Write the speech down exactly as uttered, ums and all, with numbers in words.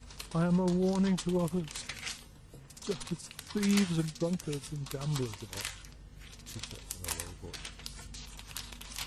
I am a warning to others, just as thieves and drunkards and gamblers are, she said in a low voice.